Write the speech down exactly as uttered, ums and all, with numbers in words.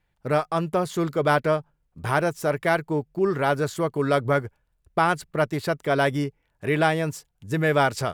र अन्तःशुल्कबाट भारत सरकारको कुल राजस्वको लगभग पाँच प्रतिशतका लागि रिलायन्स जिम्मेवार छ।